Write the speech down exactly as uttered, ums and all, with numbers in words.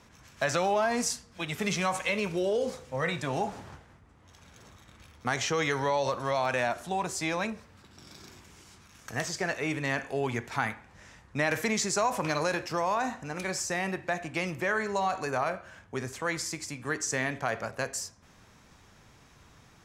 As always, when you're finishing off any wall or any door, make sure you roll it right out, floor to ceiling, and that's just going to even out all your paint. Now, to finish this off, I'm going to let it dry, and then I'm going to sand it back again, very lightly though, with a three sixty grit sandpaper. That's